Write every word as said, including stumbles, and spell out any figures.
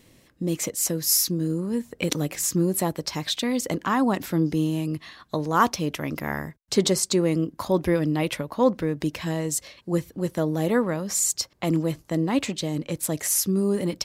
makes it so smooth. It like smooths out the textures. And I went from being a latte drinker to just doing cold brew and nitro cold brew because with with a lighter roast and with the nitrogen, it's like smooth and it